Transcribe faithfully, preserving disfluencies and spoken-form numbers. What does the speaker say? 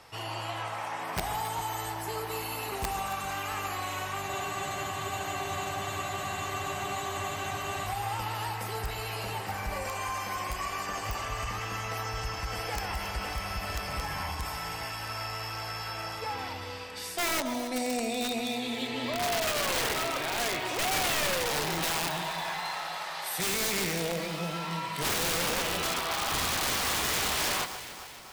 Feel good.